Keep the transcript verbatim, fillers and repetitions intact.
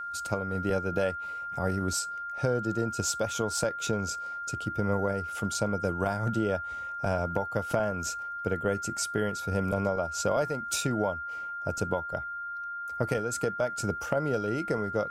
was telling me the other day how he was herded into special sections to keep him away from some of the rowdier uh, Boca fans, but a great experience for him nonetheless. So I think two one uh, to Boca. Okay, let's get back to the Premier League, and we've got